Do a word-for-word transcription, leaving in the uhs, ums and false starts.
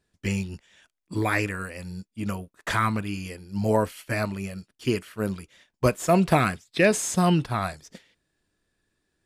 being lighter and, you know, comedy and more family and kid friendly. But sometimes, just sometimes,